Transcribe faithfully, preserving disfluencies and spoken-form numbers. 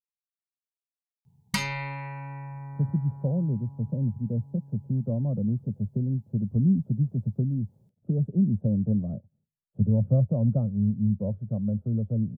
Så skal de forelægges for sagen, fordi der er seksogtyve dommere, der nu skal tage stilling til det på ny, så de skal selvfølgelig føres ind i sagen den vej. Så det var første omgang i, i en boksekamp. Man føler sig